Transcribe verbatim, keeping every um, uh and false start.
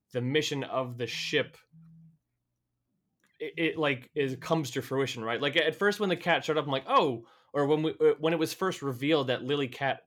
the mission of the ship, it, it like is comes to fruition, right? Like at first when the cat showed up, I'm like, oh, or when we when it was first revealed that Lily Cat